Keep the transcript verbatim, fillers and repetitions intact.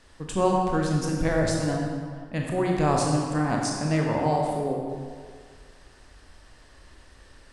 for twelve prisons in Paris then, and forty thousand in France, and they were all full.